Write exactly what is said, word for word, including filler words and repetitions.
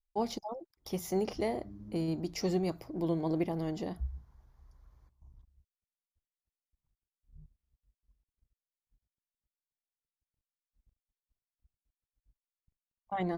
O açıdan kesinlikle e, bir çözüm yap bulunmalı bir an önce. Aynen.